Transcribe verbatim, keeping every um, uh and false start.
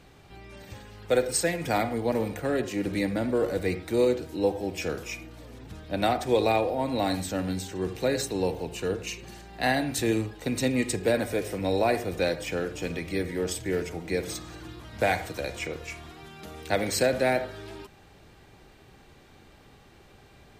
But at the same time, we want to encourage you to be a member of a good local church and not to allow online sermons to replace the local church, and to continue to benefit from the life of that church and to give your spiritual gifts back to that church. Having said that,